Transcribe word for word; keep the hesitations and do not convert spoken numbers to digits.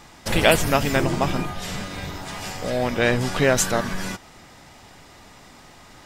Das kann ich alles im Nachhinein noch machen. Und äh, who cares dann?